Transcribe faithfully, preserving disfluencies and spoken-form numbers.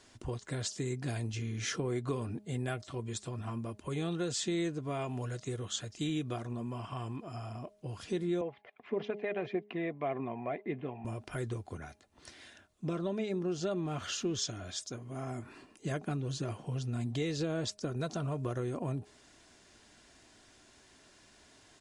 پادکست گنج شایگان این تابستان هم به پایان رسید و مهلت رخصتی برنامه هم آخر یافت. فرصتی رسید که برنامه ادامه پیدا کند. برنامه امروزه مخصوص است و یک اندازه حزن انگیز است، نه تنها برای آن